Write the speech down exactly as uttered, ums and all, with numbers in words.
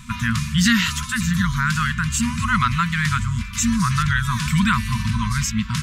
같아요. 이제 축제 즐기러 가야죠. 일단 친구를 만나기로 해가지고 친구 만나기로 해서 교대 앞으로 가보도록 하겠습니다.